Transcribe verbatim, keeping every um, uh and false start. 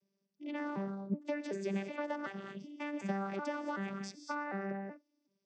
You know, they're just in it for the money, and so I don't want more.